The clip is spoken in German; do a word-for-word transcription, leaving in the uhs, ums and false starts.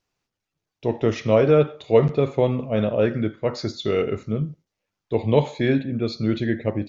Doktor Schneider träumt davon, eine eigene Praxis zu eröffnen, doch noch fehlt ihm das nötige Kapital.